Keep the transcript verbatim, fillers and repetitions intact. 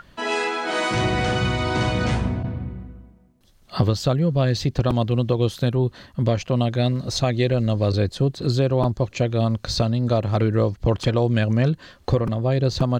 Ավսալյո բայեսի տրամադունը դոգոսներու բաշտոնական սագերը նվազեցուց զերո ամբողջական քսանհինգ հարյուրով փորձելով մեղմել կորոնավիրուս համար